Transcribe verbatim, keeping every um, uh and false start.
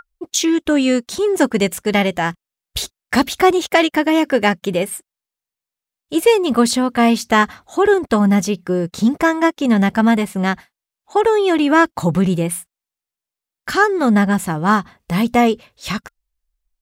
鍮という金属で作られたピッカピカに光り輝く楽器です。以前にご紹介したホルンと同じく金管楽器の仲間ですが、ホルンよりは小ぶりです。管の長さはだいたいひゃく